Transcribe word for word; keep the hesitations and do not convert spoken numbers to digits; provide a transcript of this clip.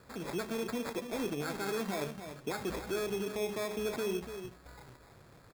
He's not paying attention to anything outside my head. He asked me to throw his baseball from the trees.